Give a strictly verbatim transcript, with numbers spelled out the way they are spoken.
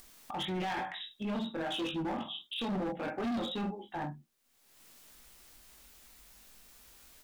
Els llacs i els braços morts són molt freqüents al seu voltant.